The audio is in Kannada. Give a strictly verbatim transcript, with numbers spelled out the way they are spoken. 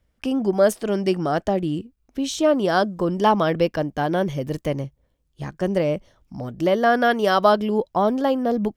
ಬುಕ್ಕಿಂಗ್ ಗುಮಾಸ್ತರೊಂದಿಗ್ ಮಾತಾಡಿ ವಿಷ್ಯನ್ ಯಾಕ್ ಗೊಂದ್ಲ ಮಾಡ್ಬೇಕಂತ ನಾನ್ ಹೆದರ್ತೆನೆ, ಯಾಕಂದ್ರೆ ಮೊದ್ಲೆಲ್ಲ ನಾನ್ ಯಾವಾಗ್ಲೂ ಆನ್ಲೈನ್‌ನಲ್ ಬುಕ್